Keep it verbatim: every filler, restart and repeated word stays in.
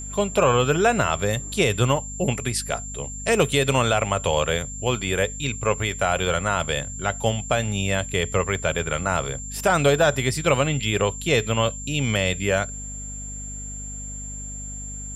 Controllo della nave, chiedono un riscatto e lo chiedono all'armatore, vuol dire il proprietario della nave, la compagnia che è proprietaria della nave. Stando ai dati che si trovano in giro, chiedono in media